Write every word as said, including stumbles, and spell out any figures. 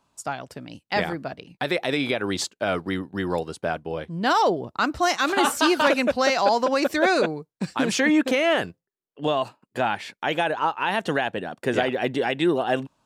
style to me. Everybody. Yeah. I think I think you got to re uh, re re-roll this bad boy. No, I'm playing. I'm going to see if I can play all the way through. I'm sure you can. Well, gosh, I got. I have to wrap it up because yeah. I, I do. I do. I